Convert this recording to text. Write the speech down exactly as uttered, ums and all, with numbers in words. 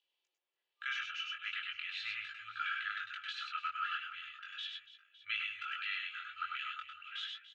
Kysymys oli pikemminkin siitä, kuinka hyökätä pistää olevan ajan vietäisi. Mihin tai keinoin voi vielä tulisi.